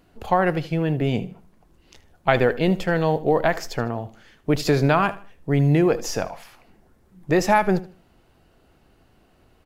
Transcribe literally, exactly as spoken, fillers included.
part of a human being, either internal or external, which does not renew itself. This happens